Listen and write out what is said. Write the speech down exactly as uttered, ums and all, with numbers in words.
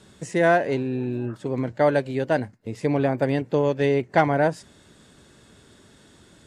El supermercado La Quillotana. Hicimos levantamiento de cámaras